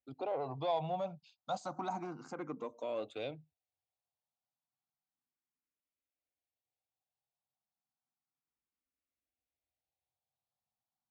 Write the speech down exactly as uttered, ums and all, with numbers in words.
الكرة الأوروبية عموما بس كل حاجة خارج التوقعات، فاهم؟